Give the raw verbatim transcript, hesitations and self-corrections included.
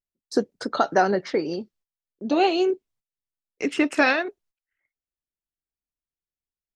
to, to cut down a tree. Dwayne, it's your turn.